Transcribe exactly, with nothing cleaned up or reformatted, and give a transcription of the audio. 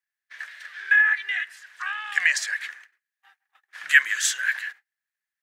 Magnets! Oh! Give me a sec. Give me a sec.